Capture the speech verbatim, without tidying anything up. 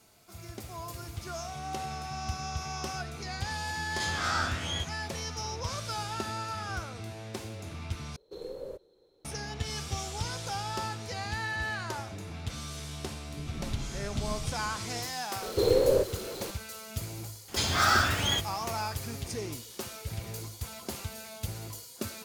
All I could take